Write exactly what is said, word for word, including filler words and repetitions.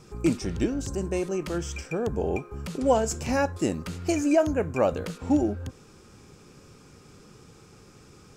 Introduced in Beyblade Burst Turbo was Captain, his younger brother, who